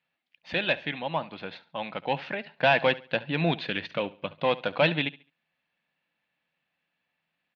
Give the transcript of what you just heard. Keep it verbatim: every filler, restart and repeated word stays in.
Selle firma omanduses on ka kohvreid, käekotte ja muud sellist kaupa tootev Kalvi Lik-